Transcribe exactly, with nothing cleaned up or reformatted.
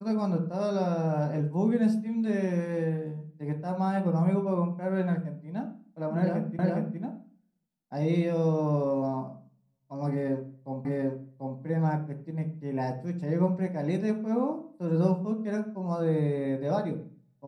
Recuerdo cuando estaba la- el bug en Steam de, de que estaba más económico para comprar en Argentina, para la moneda Ya, argentina, ya. Argentina, ahí yo como que, como que compré más cuestiones que la chucha. Yo compré caleta de juegos, sobre todo juegos que eran como de, de varios.